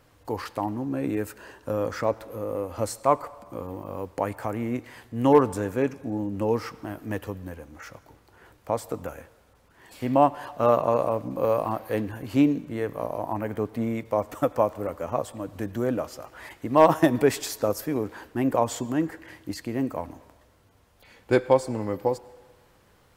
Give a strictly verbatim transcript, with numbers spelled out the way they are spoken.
կոշտանում է եւ շատ հստակ պայքարի նոր ձևեր ու նոր մեթոդներ է մշակում։ Փաստը դա է։ Հիմա այն հին եւ անեկդոտի պատվիրակը, հա, ասում է դե դու էլ ասա։ Հիմա այնպես չստացվի, որ մենք ասում ենք, իսկ իրենք անում։ Դե փաստը մնում է փաստ